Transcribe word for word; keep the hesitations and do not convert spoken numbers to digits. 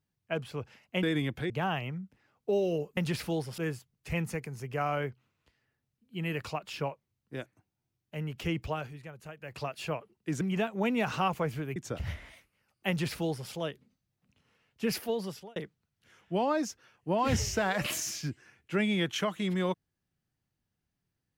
Absolutely. And eating a pizza game, or and just falls off. There's ten seconds to go. You need a clutch shot. Yeah. And your key player who's going to take that clutch shot is you don't when you're halfway through the pizza and just falls asleep. Just falls asleep. Why is why is Sats drinking a chalky milk?